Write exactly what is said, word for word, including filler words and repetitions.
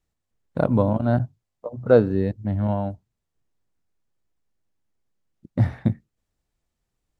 Tá bom, né? Foi um prazer, meu irmão.